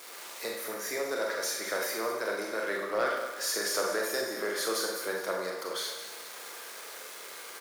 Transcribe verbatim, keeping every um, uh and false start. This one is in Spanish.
En función de la clasificación de la liga regular se establecen diversos enfrentamientos.